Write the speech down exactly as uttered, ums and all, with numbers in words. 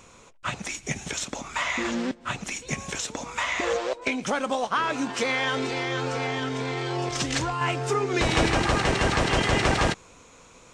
I'm the Invisible Man. I'm the Invisible Man. Incredible how you can see right through me.